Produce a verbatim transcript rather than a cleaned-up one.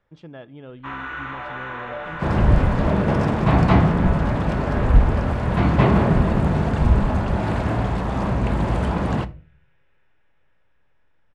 mentioned that, you know, you, you mentioned earlier.